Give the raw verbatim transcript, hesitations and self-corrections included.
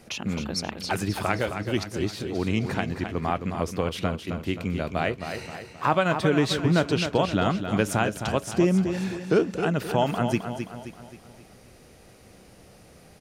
Also die Frage erübrigt sich, ohnehin keine Diplomaten aus Deutschland in Peking dabei, aber natürlich hunderte Sportler, weshalb trotzdem irgendeine Form an sie